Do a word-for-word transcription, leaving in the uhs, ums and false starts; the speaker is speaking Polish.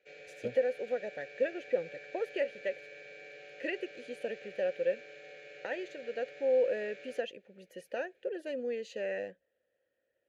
I teraz uwaga tak, Grzegorz Piątek, polski architekt, krytyk i historyk literatury, a jeszcze w dodatku y, pisarz i publicysta, który zajmuje się